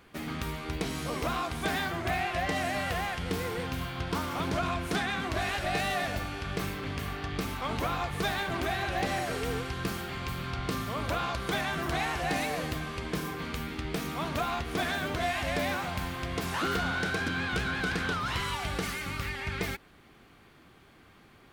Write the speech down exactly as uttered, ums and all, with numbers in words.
Rough and ready. I'm rough and ready. I'm rough and ready. I'm rough and ready. I'm rough and ready. Ah!